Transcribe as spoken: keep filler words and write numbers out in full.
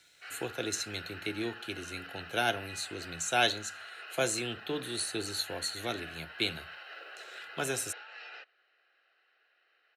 O fortalecimento interior que eles encontraram em suas mensagens faziam todos os seus esforços valerem a pena. Mas essas